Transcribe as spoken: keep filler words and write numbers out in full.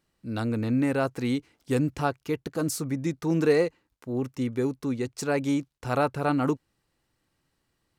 ನಂಗ್ ನೆನ್ನೆ ರಾತ್ರಿ ಎಂಥ ಕೆಟ್ಟ್ ಕನ್ಸು ಬಿದ್ದಿತ್ತೂಂದ್ರೆ ಪೂರ್ತಿ ಬೆವ್ತು ಎಚ್ರಾಗಿ ಥರಥರ ನಡುಗ್ತಿದ್ದೆ.